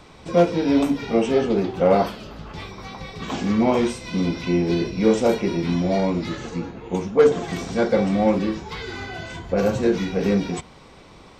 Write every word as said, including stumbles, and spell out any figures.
Es parte de un proceso de trabajo. No es que yo saque de moldes, sí. Por supuesto que se sacan moldes para hacer diferentes.